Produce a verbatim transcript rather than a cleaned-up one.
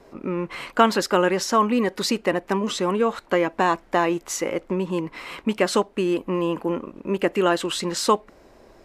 Kansallisgalleriassa on linjattu siten, että museon johtaja päättää itse, että mihin, mikä sopii, niin kuin, mikä tilaisuus sinne sopii.